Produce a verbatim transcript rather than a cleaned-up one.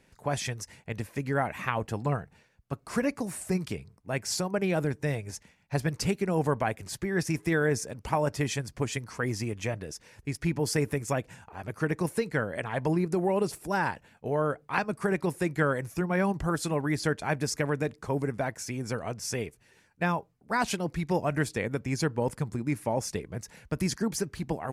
questions and to figure out how to learn. But critical thinking, like so many other things, has been taken over by conspiracy theorists and politicians pushing crazy agendas. These people say things like, I'm a critical thinker and I believe the world is flat, or I'm a critical thinker and through my own personal research, I've discovered that COVID vaccines are unsafe. Now, rational people understand that these are both completely false statements, but these groups of people are